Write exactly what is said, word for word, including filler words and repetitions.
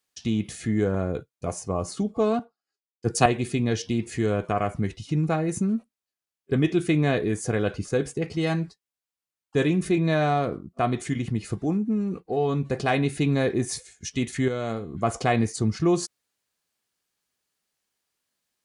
steht für das war super, der Zeigefinger steht für darauf möchte ich hinweisen, der Mittelfinger ist relativ selbsterklärend, der Ringfinger, damit fühle ich mich verbunden und der kleine Finger ist, steht für was Kleines zum Schluss.